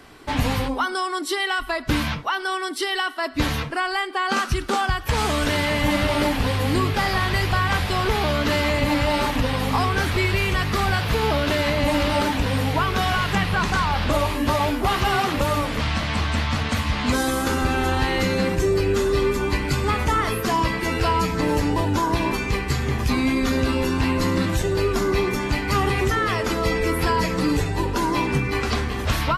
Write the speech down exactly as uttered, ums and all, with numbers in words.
Quando non ce la fai più, quando non ce la fai più, rallenta la circolazione. Nutella nel barattolone, ho un'aspirina a colazione. Quando la testa fa bom bom bom bom bom, mai più la testa che fa bum bum bum. Più giù, al rimedio che sai tu.